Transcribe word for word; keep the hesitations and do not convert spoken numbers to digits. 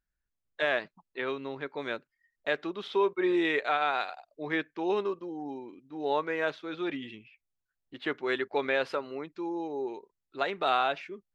É, eu não recomendo. É tudo sobre a, o retorno do, do homem às suas origens. E, tipo, ele começa muito lá embaixo.